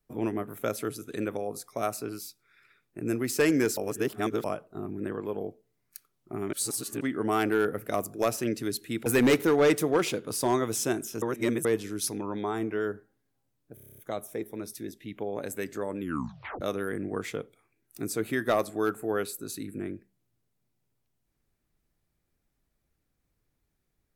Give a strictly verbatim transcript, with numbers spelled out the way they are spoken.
one of my professors at the end of all his classes. And then we sang this all as they came a lot um, when they were little. Um, it's just a sweet reminder of God's blessing to his people as they make their way to worship, a song of ascents. As they make their way to Jerusalem, a reminder of God's faithfulness to his people as they draw near each other in worship. And so hear God's word for us this evening.